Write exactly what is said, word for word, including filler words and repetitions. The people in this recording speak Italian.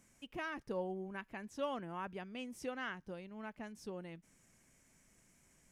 dedicato una canzone o abbia menzionato in una canzone